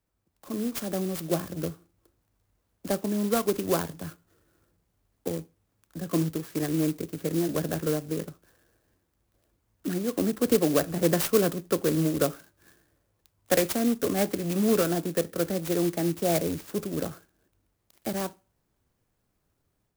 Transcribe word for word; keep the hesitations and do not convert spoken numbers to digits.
Comincia da uno sguardo, da come un luogo ti guarda, o da come tu finalmente ti fermi a guardarlo davvero. Ma io come potevo guardare da sola tutto quel muro? trecento metri di muro nati per proteggere un cantiere, il futuro. Era